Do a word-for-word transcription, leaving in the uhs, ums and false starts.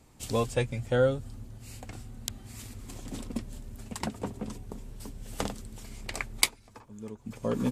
well taken care of. A little compartment.